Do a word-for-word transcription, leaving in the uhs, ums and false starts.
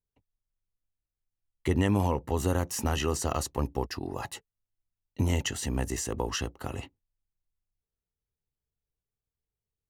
Keď nemohol pozerať, snažil sa aspoň počúvať. Niečo si medzi sebou šepkali.